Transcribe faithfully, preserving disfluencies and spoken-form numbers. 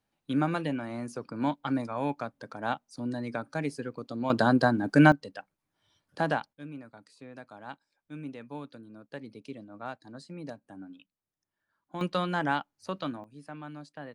今までの遠足も雨が多かったからそんなにがっかりすることもだんだんなくなってた。ただ海の学習だから海でボートに乗ったりできるのが楽しみだったのに。本当なら外のお日様の下で